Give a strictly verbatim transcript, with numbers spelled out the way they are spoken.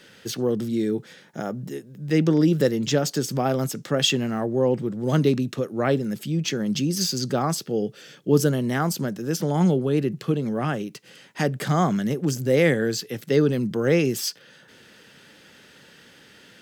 this worldview. Uh, they believe that injustice, violence, oppression in our world would one day be put right in the future. And Jesus' gospel was an announcement that this long-awaited putting right had come, and it was theirs if they would embrace